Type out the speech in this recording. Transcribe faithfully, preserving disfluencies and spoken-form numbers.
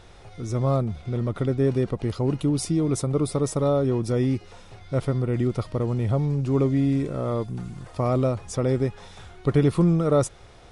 زمان ملمه کړی دی د په پیښور کې اوسي او له سندرو سره سره یو ځایي اف ام ریډیو ته خپرونې هم جوړوي. فعال سړی دی. په ټلیفون را